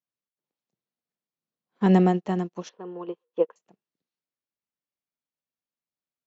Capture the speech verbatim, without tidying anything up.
ханна монтана пошлая молли с текстом